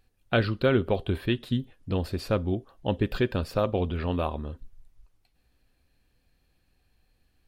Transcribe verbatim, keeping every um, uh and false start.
ajouta le portefaix qui, dans ses sabots, empêtrait un sabre de gendarme.